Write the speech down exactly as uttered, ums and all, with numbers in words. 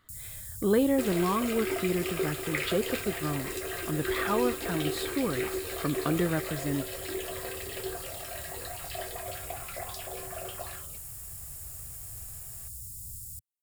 Later, the Longwood Theater director Jacob Padron on the power of telling stories from underrepresented people.